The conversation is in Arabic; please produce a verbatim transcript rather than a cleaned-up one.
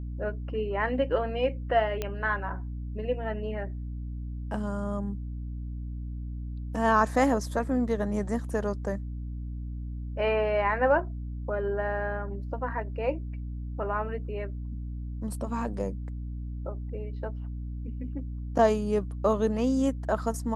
اوكي، عندك اغنية آه، يمنعنا، مين اللي مغنيها؟ أم... أنا عارفاها بس مش عارفة مين بيغنيها، دي اختيارات طيب. إيه، عنبة ولا مصطفى حجاج ولا عمرو دياب؟ مصطفى حجاج. اوكي، شاطر. طيب أغنية أخصم